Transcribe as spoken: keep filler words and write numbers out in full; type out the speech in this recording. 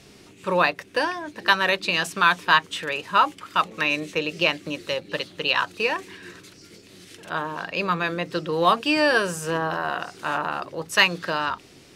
проекта, така наречения Smart Factory Hub, хаб на интелигентните предприятия. Имаме методология за оценка